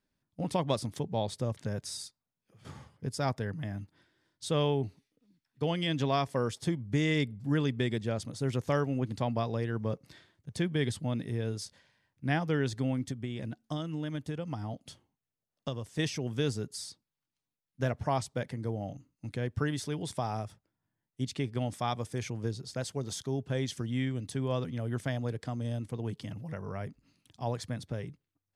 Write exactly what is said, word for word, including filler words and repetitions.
I want to talk about some football stuff that's it's out there, man. So going in July first, two big, really big adjustments. There's a third one we can talk about later, but the two biggest one is now there is going to be an unlimited amount of official visits that a prospect can go on, okay? Previously it was five. Each kid could go on five official visits. That's where the school pays for you and two other, you know, your family to come in for the weekend, whatever, right? All expense paid.